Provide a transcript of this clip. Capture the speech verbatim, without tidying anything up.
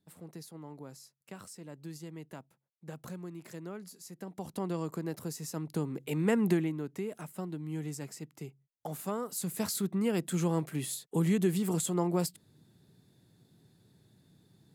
affronter son angoisse, car c'est la deuxième étape. D'après Monique Reynolds, c'est important de reconnaître ses symptômes et même de les noter afin de mieux les accepter. Enfin, se faire soutenir est toujours un plus. Au lieu de vivre son angoisse